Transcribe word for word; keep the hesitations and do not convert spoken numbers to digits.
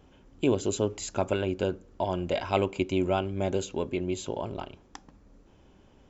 It was also discovered later on that Hello Kitty run medals were being resold online.